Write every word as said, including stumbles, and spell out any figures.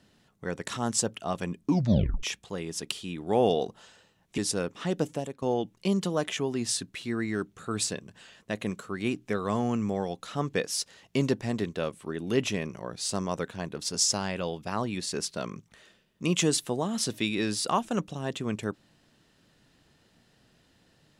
where the concept of an Ubermensch plays a key role. Is a hypothetical, intellectually superior person that can create their own moral compass, independent of religion or some other kind of societal value system. Nietzsche's philosophy is often applied to interpret